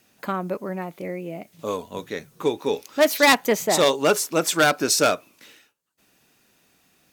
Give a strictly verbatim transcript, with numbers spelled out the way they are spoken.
com, but we're not there yet. Oh, okay. Cool, cool. Let's wrap this up. So let's let's wrap this up.